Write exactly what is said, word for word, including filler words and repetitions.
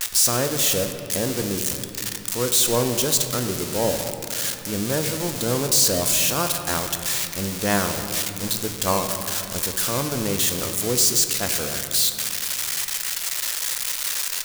sighed the ship, and beneath him, for it swung just under the ball, the immeasurable dome itself shot out and down into the dark like a combination of voiceless cataracts.